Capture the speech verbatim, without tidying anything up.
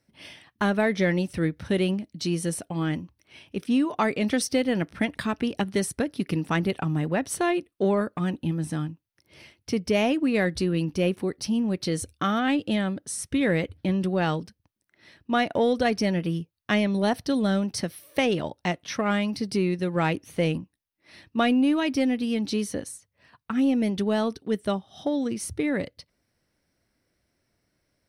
of our journey through putting Jesus on. If you are interested in a print copy of this book, you can find it on my website or on Amazon. Today we are doing day fourteen, which is I am Spirit indwelled. My old identity, I am left alone to fail at trying to do the right thing. My new identity in Jesus, I am indwelled with the Holy Spirit.